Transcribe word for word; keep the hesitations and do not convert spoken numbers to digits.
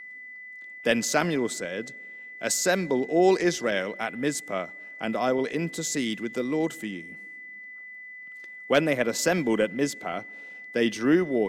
Then Samuel said, "Assemble all Israel at Mizpah, and I will intercede with the Lord for you." When they had assembled at Mizpah, they drew water